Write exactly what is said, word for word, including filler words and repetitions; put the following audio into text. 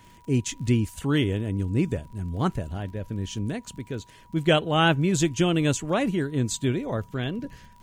H D three, and, and you'll need that and want that high definition next because we've got live music joining us right here in studio. Our friend